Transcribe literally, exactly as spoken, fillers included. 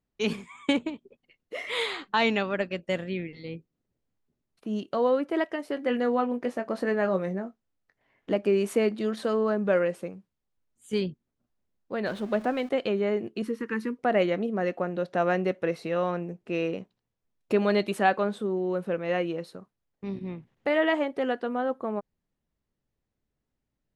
Ay, no, pero qué terrible. Sí, o vos viste la canción del nuevo álbum que sacó Selena Gómez, ¿no? La que dice You're so embarrassing. Sí. Bueno, supuestamente ella hizo esa canción para ella misma, de cuando estaba en depresión, que, que monetizaba con su enfermedad y eso. Ujú. Pero la gente lo ha tomado como